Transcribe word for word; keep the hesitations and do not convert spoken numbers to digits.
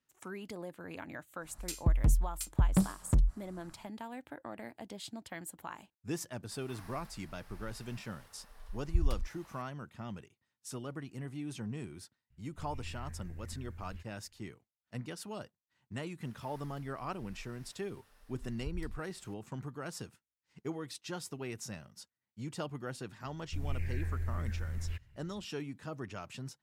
Free delivery on your first three orders while supplies last. Minimum ten dollars per order. Additional terms apply. This episode is brought to you by Progressive Insurance. Whether you love true crime or comedy, celebrity interviews or news, you call the shots on what's in your podcast queue. And guess what? Now you can call them on your auto insurance too with the Name Your Price tool from Progressive. It works just the way it sounds. You tell Progressive how much you want to pay for car insurance, and they'll show you coverage options